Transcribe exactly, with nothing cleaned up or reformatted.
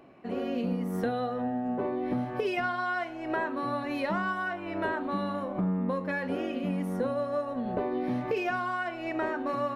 Jaj, mamo, jaj, mamo, bo calizo. Jaj, mamo,